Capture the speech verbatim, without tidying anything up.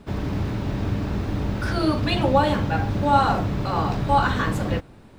คือไม่รู้ว่าอย่างแบบพวกเอ่อพวกอาหารสำเร็จ